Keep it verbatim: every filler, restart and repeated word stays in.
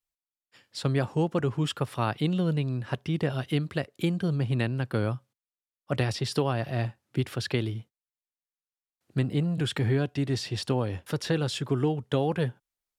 Som jeg håber, du husker fra indledningen, har Ditte og Embla intet med hinanden at gøre, og deres historier er vidt forskellige. Men inden du skal høre Dittes historie, fortæller psykolog Dorte